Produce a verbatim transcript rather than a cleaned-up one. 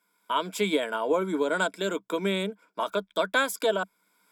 आमचे येणावळ विवरणांतले रक्कमेन म्हाका तटास केला.